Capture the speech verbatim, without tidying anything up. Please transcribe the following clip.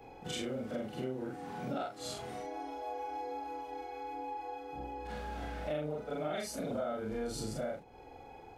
You would think you were nuts. And what the nice thing about it is, is that